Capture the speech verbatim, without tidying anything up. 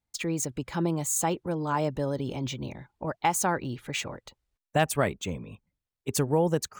of becoming a Site Reliability Engineer, or S R E for short. That's right, Jamie. It's a role that's